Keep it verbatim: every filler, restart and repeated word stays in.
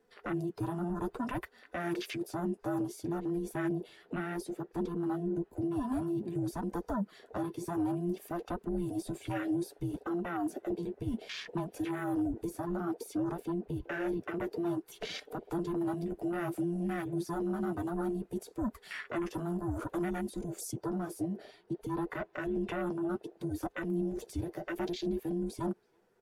amin'ny toerana moratondraka ary fiojanotany sy lalina izany mahazo fampitandremana ny loko mena ny loza mitatao araka izany amin'ny faritrapo eny Sofia Nosy be Ambanja Ambilobe Maintirano Besalampy sy Morafembe ary Ambatomainty fampitandremana amin'ny loko mavo na loza manambana ho an'ny Pitsipota Anatra Mangoro Analanjorofo sy Tomasina iteraka Alondrano Ampitoza amin'ny Morojiraka Avatra Genevanosy